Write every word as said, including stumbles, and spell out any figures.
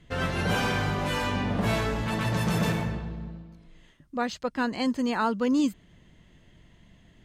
Başbakan Anthony Albanese